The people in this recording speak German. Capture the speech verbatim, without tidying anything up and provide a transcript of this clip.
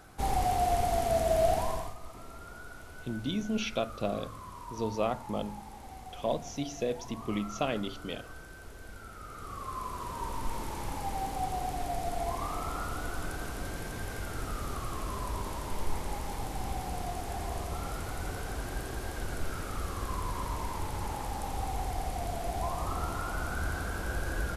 In diesem Stadtteil, so sagt man, traut sich selbst die Polizei nicht mehr.